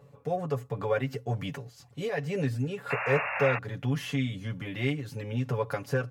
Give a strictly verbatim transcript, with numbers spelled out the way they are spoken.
поводов поговорить о Битлз. И один из них — это грядущий юбилей знаменитого концерта